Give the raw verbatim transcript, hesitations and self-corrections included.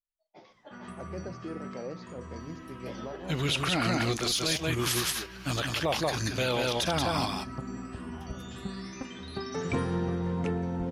Aquest estil requereix que el canyís tingués l'obra... It was crowned with a slate roof and a clock and bell tower.